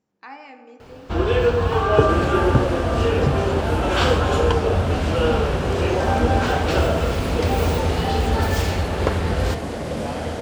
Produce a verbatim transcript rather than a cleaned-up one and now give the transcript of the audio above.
I am meeting.